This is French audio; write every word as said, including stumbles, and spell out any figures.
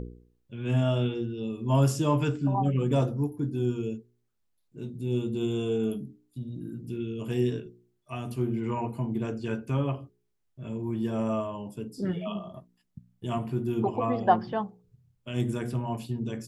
Mais euh, moi aussi, en fait, moi, je regarde beaucoup de, de, de, de ré- un truc du genre comme Gladiator, euh, où il y a, en fait, il y Mhm. a, il y a un peu de Beaucoup plus bras. d'action. Exactement, un film d'action.